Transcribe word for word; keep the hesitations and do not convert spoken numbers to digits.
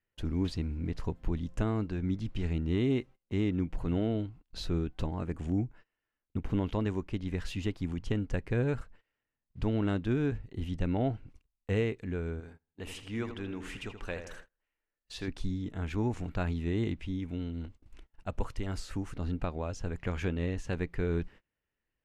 Toulouse est métropolitain de Midi-Pyrénées et nous prenons ce temps avec vous. Nous prenons le temps d'évoquer divers sujets qui vous tiennent à cœur, dont l'un d'eux, évidemment, est le, la figure de nos futurs prêtres. Ceux qui, un jour, vont arriver et puis vont apporter un souffle dans une paroisse avec leur jeunesse, avec euh,